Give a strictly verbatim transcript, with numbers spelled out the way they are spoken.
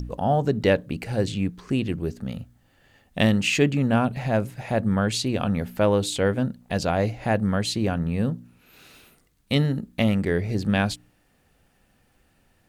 all the debt because you pleaded with me. And should you not have had mercy on your fellow servant, as I had mercy on you?" In anger his master